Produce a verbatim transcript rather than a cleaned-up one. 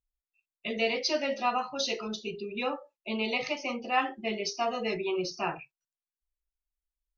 El derecho del trabajo se constituyó en el eje central del estado de bienestar.